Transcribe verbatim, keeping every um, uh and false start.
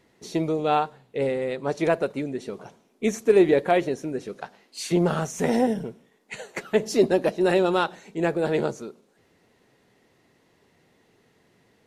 新聞は、えー、間違ったって言うんでしょうか。いつテレビは改心するんでしょうか。しません。改心なんかしないままいなくなります。